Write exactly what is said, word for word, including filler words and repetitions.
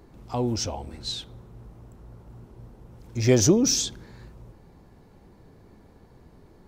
aos homens. Jesus